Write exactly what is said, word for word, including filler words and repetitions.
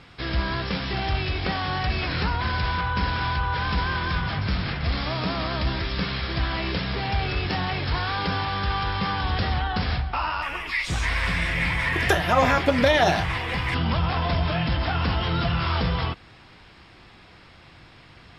What the hell happened there?